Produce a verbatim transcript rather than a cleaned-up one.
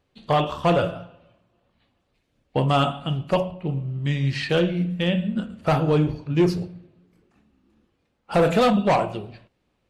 قال خلف وما أنفقتم من شيء فهو يخلفه. هذا كلام الله عز وجل.